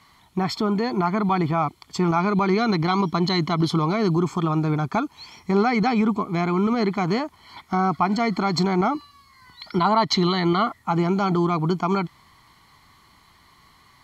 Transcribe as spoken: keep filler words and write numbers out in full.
Next வந்து நகர்பாலிகா, சரி நகர்பாலிகா அந்த கிராம பஞ்சாயத்து அப்படி சொல்லுவாங்க. இது குரூப் ஃபோரில் வந்த வினாக்கள் எல்லாம் இதாக இருக்கும், வேறு ஒன்றுமே இருக்காது. பஞ்சாயத்து ராஜ்னா என்ன, நகராட்சிகள்லாம் என்ன, அது எந்த ஆண்டு உருவாக்கப்பட்டு தமிழ்நாட்டு